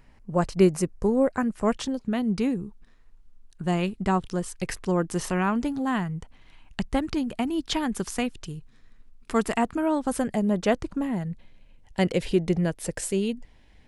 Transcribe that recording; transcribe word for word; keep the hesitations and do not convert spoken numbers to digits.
What did the poor unfortunate men do? They doubtless explored the surrounding land, attempting any chance of safety, for the admiral was an energetic man, and if he did not succeed,